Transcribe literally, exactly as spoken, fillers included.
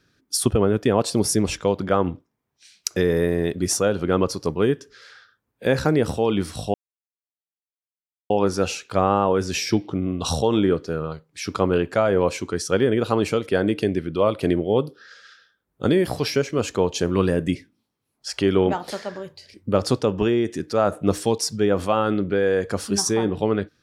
סופר מעניין אותי, אמרת שאתם עושים השקעות גם אה, בישראל וגם בארצות הברית, איך אני יכול לבחור איזה השקעה או איזה שוק נכון לי יותר, שוק אמריקאי או השוק הישראלי? אני אגיד לך מה אני שואל, כי אני כאינדיבידואל, כנמרוד, אני חושש מהשקעות שהן לא לידי. אז כאילו, בארצות הברית. בארצות הברית, את יודעת, נפוץ ביוון, בקפריסין, נכון. בכל מיני